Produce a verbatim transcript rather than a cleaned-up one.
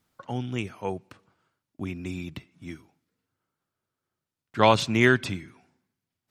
only hope. We need you. Draw us near to you.